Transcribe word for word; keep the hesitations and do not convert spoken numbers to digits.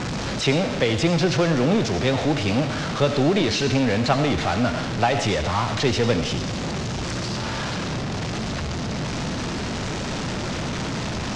请北京之春荣誉主编胡平和独立时评人张丽凡呢来解答这些问题。